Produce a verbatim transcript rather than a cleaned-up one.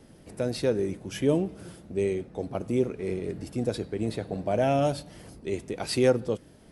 Instancia de discusión, de compartir eh, distintas experiencias comparadas, este, aciertos.